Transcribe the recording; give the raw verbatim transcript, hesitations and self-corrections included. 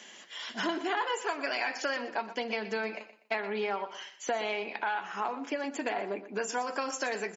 That is something like, actually, I'm, I'm thinking of doing a reel saying uh, how I'm feeling today. Like, this roller coaster is